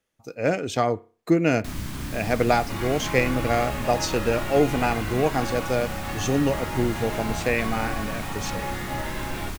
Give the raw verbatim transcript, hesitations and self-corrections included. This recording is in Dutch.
uh, zou kunnen uh, hebben laten doorschemeren dat ze de overname door gaan zetten zonder approval van de C M A en de F T C.